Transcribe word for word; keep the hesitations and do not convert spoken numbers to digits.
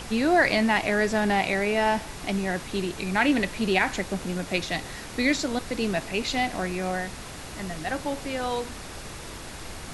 you are in that Arizona area and you're a pedi you're not even a pediatric lymphedema patient, but you're just a lymphedema patient, or you're in the medical field,